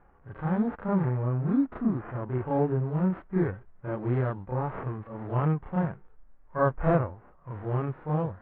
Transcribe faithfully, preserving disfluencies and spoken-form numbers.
The time is coming when we too shall behold in one spirit that we are blossoms of one plant, or petals of one flower.